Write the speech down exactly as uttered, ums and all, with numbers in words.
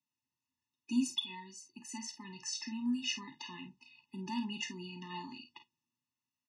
These pairs exist for an extremely short time and then mutually annihilate.